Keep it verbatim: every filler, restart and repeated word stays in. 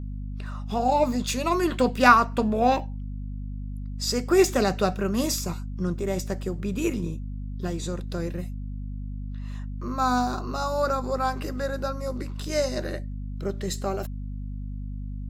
Oh, avvicinami il tuo piatto, boh. Se questa è la tua promessa, non ti resta che ubbidirgli, la esortò il re. Ma, ma ora vorrà anche bere dal mio bicchiere, protestò la